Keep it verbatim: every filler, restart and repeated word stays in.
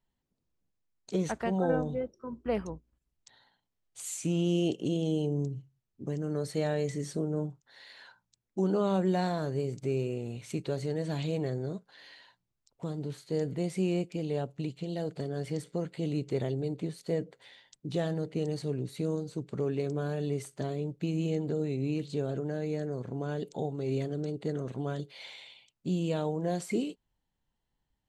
Es Acá en como, Colombia es complejo. sí, y bueno, no sé, a veces uno, uno habla desde situaciones ajenas, ¿no? Cuando usted decide que le apliquen la eutanasia es porque literalmente usted ya no tiene solución, su problema le está impidiendo vivir, llevar una vida normal o medianamente normal, y aún así